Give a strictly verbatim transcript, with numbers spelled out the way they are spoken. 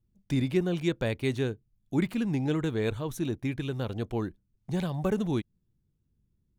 തിരികെ നൽകിയ പാക്കേജ് ഒരിക്കലും നിങ്ങളുടെ വെയർഹൗസിൽ എത്തിയിട്ടില്ലെന്ന് അറിഞ്ഞപ്പോൾ ഞാൻ അമ്പരന്നുപോയി.